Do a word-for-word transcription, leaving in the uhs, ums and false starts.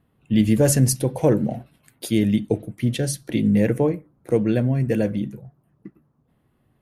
Li vivas en Stokholmo, kie li okupiĝas pri nervoj, problemoj de la vido.